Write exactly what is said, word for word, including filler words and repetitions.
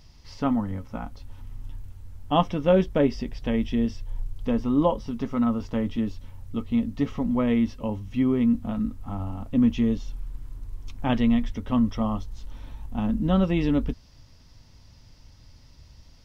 summary of that. After those basic stages, there's lots of different other stages looking at different ways of viewing um, uh, images, adding extra contrasts. Uh, none of these are in a